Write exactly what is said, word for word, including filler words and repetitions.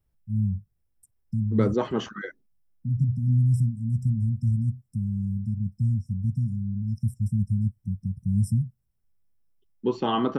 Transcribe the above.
مم. طب بقت زحمة شوية. ممكن تقول لي مثلا الأماكن اللي أنت هناك آه، جربتها وحبيتها أو مواقف حصلت هناك كانت كويسة؟ بص أنا عامة